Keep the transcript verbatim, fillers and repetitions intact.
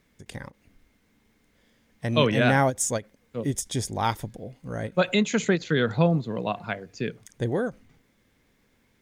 account. And, oh, yeah. and now it's like, oh. it's just laughable, right? But interest rates for your homes were a lot higher too. They were.